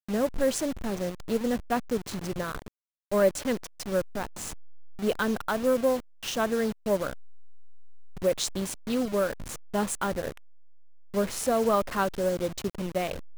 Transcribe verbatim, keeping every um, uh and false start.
No person present even affected to deny, or attempt to repress, the unutterable, shuddering horror which these few words, thus uttered, were so well calculated to convey.